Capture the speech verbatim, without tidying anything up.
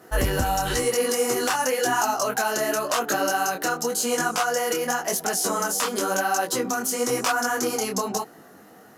Orcalero, orcala, cappuccina, ballerina, espresso una signora, cimpanzini, bananini, bonbon.